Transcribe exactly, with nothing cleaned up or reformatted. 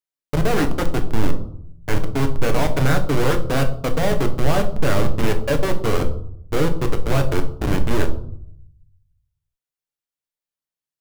and then he took the flute, and Spook said often afterward that of all the blithe sounds he had ever heard, those were the blithest in the year.